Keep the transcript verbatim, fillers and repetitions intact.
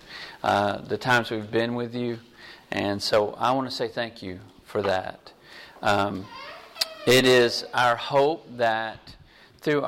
uh, the times we've been with you. And so I want to say thank you for that. Um, it is our hope that through